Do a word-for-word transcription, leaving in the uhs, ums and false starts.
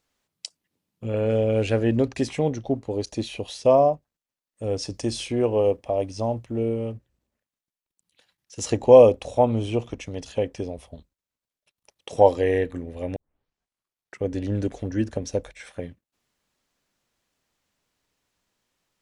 Euh, j'avais une autre question du coup pour rester sur ça. Euh, c'était sur, euh, par exemple, euh, ça serait quoi euh, trois mesures que tu mettrais avec tes enfants? Trois règles ou vraiment, tu vois, des lignes de conduite comme ça que tu ferais.